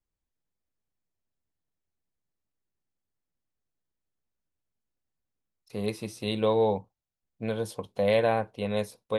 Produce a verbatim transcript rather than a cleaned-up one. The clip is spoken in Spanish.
Sí, sí, sí, luego tienes resortera, tienes,